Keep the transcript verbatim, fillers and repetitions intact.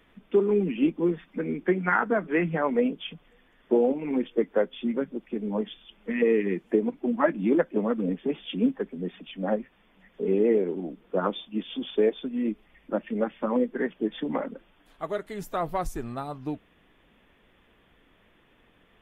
eu não digo, não tem nada a ver realmente com uma expectativa do que nós é, temos com varíola, que é uma doença extinta, que não existe mais, é o caso de sucesso de vacinação entre a espécie humana. Agora, quem está vacinado